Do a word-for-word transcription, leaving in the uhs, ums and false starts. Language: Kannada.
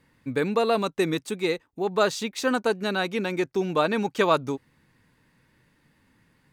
ಬೆಂಬಲ ಮತ್ತೆ ಮೆಚ್ಚುಗೆ ಒಬ್ಬ ಶಿಕ್ಷಣ ತಜ್ಞನಾಗಿ ನಂಗೆ ತುಂಬಾನೇ ಮುಖ್ಯವಾದ್ದು.